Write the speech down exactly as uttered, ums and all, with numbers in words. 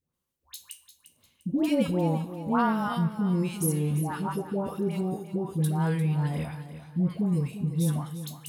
Gịnị bụ aha nkume esere n'akwụkwọ ego otu narị naira, nkume Zuma?